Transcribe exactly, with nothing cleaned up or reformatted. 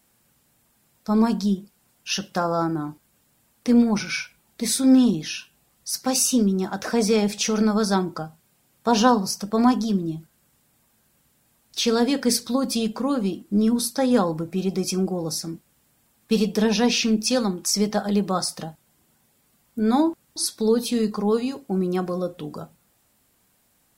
«Помоги», — шептала она. «Ты можешь, ты сумеешь. Спаси меня от хозяев Черного замка. Пожалуйста, помоги мне». Человек из плоти и крови не устоял бы перед этим голосом, перед дрожащим телом цвета алебастра. Но с плотью и кровью у меня было туго.